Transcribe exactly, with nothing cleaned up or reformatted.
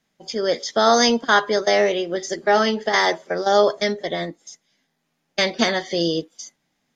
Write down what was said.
to its falling popularity was the growing fad for low impedance antenna feeds.